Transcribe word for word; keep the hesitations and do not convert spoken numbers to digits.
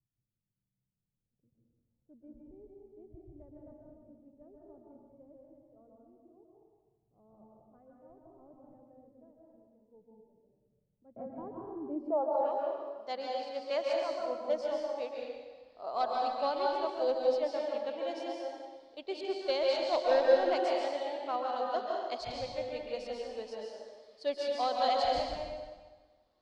So this is this level of significance or this test is only to uh, find out how relevant the coefficient. But apart from this also, there is a test of goodness of fit, uh, or we call it the coefficient of determination. It is to test the overall explanatory power of the estimated regression equation. So it's or the estimated